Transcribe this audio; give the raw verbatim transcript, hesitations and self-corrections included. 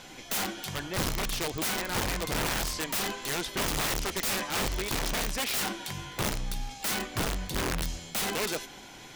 for Nick Mitchell, who cannot handle the pass, and here's Phil Patrick again out of lead in transition. Those are